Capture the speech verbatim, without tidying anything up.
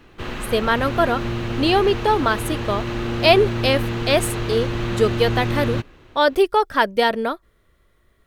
ସେମାନଙ୍କର ନିୟମିତ ମାସିକ ଏନ୍ ଏଫ୍ ଏସ୍ ଏ ଯୋଗ୍ୟତା ଠାରୁ ଅଧିକ ଖାଦ୍ୟାନ୍ନ